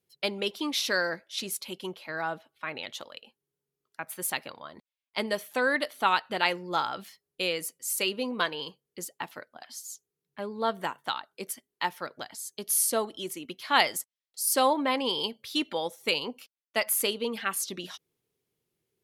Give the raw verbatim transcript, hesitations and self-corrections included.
and making sure she's taken care of financially. That's the second one. And the third thought that I love is saving money is effortless. I love that thought. It's effortless. It's so easy because so many people think that saving has to be hard.